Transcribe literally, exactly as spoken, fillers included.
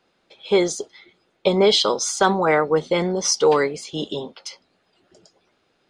his initials somewhere within the stories he inked.